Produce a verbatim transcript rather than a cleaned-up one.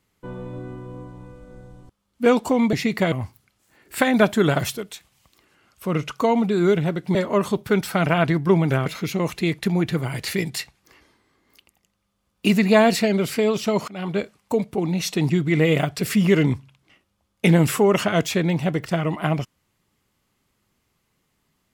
Welkom bij Chicago. Fijn dat u luistert. Voor het komende uur heb ik mijn orgelpunt van Radio Bloemendaal uitgezocht die ik de moeite waard vind. Ieder jaar zijn er veel zogenaamde componistenjubilea te vieren. In een vorige uitzending heb ik daarom aandacht